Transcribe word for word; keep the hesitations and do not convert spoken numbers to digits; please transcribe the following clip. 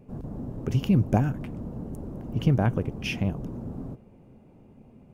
But he came back. He came back like a champ.